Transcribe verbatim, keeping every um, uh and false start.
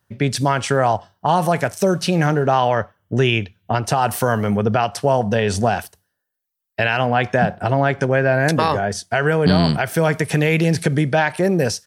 beats Montreal. I'll have like a thirteen hundred dollars lead on Todd Fuhrman with about twelve days left. And I don't like that. I don't like the way that ended, oh. guys. I really don't. Mm. I feel like the Canadians could be back in this.